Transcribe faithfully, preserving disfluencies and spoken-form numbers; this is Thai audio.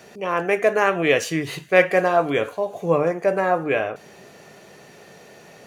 งานแม่งก็น่าเบื่อ ชีวิตแม่งก็น่าเบื่อ ครอบครัวแม่งก็น่าเบื่อ